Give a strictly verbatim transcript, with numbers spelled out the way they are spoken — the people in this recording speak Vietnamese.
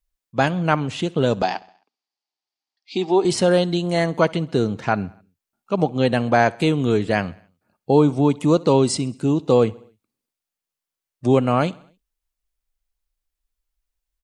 bán năm siết lơ bạc. Khi vua Israel đi ngang qua trên tường thành, có một người đàn bà kêu người rằng, ôi vua chúa tôi, xin cứu tôi. Vua nói,